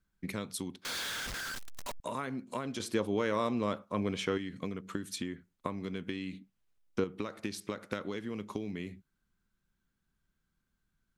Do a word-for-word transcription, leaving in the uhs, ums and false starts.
cancelled. I'm I'm just the other way. I'm like, I'm going to show you. I'm going to prove to you. I'm going to be the black this, black that, whatever you want to call me.